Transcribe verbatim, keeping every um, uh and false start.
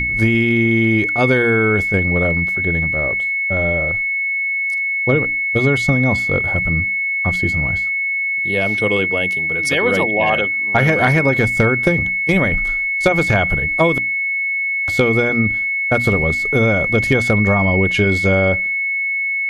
The other thing, what I'm forgetting about, uh, what was there something else that happened off season wise? Yeah, I'm totally blanking, but it's there like was right a lot there. of. I had I had like a third thing. Anyway, stuff is happening. Oh, the, so then that's what it was. Uh, the T S M drama, which is uh,